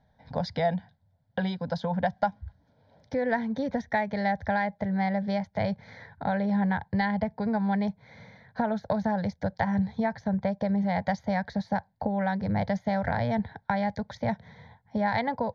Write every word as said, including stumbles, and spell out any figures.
koskien liikuntasuhdetta. Kyllä, kiitos kaikille, jotka laitteli meille viestejä. Oli ihana nähdä, kuinka moni halusi osallistua tähän jakson tekemiseen, ja tässä jaksossa kuullaankin meidän seuraajien ajatuksia. Ja ennen kuin